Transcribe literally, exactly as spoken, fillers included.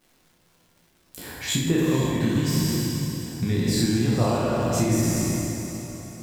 Je suis peut-être utopiste, mais ce que je veux dire par là, c'est que